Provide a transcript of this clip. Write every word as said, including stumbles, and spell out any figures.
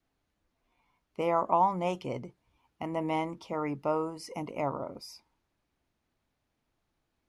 They are all naked, and the men carry bows and arrows.